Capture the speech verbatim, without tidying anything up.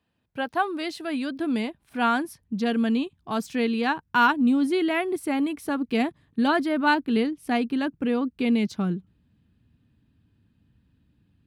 प्रथम विश्व युद्धमे फ्रांस, जर्मनी, ऑस्ट्रेलिया आ न्यूजीलैंड सैनिकसभकेँ लऽ जयबाक लेल साइकिलक प्रयोग कयने छल।